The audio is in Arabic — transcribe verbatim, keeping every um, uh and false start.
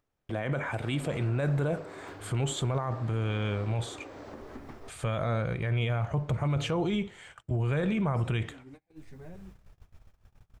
اللعيبه الحريفه النادره في نص ملعب آه، مصر. ف آه، يعني هحط محمد شوقي وغالي مع ابو تريكه. الجناح الشمال